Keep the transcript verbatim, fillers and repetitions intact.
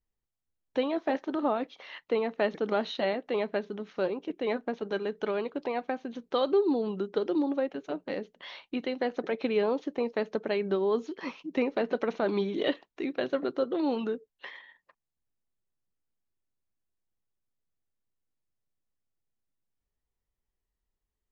Tem a festa do rock, tem a festa do axé, tem a festa do funk, tem a festa do eletrônico, tem a festa de todo mundo. Todo mundo vai ter sua festa. E tem festa pra criança, tem festa pra idoso, tem festa pra família, tem festa pra todo mundo.